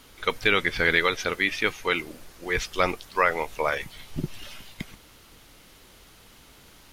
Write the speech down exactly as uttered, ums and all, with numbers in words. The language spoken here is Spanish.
El helicóptero que se agregó al servicio fue el Westland Dragonfly.